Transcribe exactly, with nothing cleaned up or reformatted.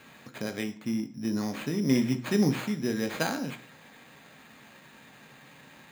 Ça avait été dénoncé, mais victime aussi de lessage.